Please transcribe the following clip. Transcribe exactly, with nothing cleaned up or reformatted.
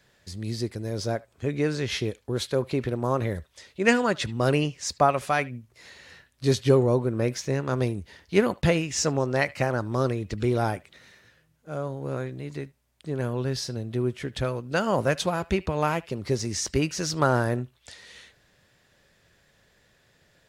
his music, and there's like, who gives a shit? We're still keeping him on here. You know how much money Spotify, just Joe Rogan, makes them? I mean, you don't pay someone that kind of money to be like, oh, well, you need to, you know, listen and do what you're told. No, that's why people like him, because he speaks his mind.